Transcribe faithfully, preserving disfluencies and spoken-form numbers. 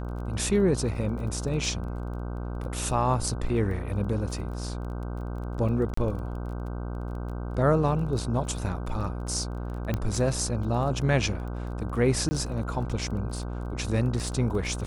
inferior to him in station, but far superior in abilities. Bon repos. Barillon was not without parts, and possessed in large measure the graces and accomplishments which then distinguished the